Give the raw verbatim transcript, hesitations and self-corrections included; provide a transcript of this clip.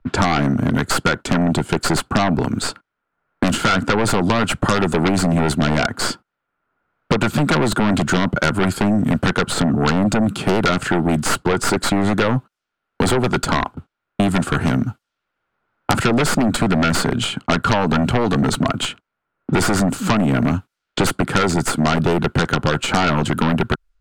time and expect him to fix his problems. In fact, that was a large part of the reason he was my ex. But to think I was going to drop everything and pick up some random kid after we'd split six years ago was over the top, even for him. After listening to the message, I called and told him as much. This isn't funny, Emma. Just because it's my day to pick up our child, you're going to